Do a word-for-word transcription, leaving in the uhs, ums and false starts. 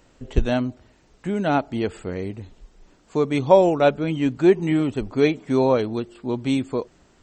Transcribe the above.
to them, "Do not be afraid, for behold, I bring you good news of great joy, which will be for